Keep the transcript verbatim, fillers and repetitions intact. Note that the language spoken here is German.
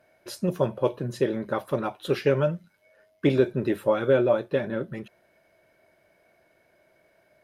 vom potenziellen Gaffern abzuschirmen, bildeten die Feuerwehrleute eine menschliche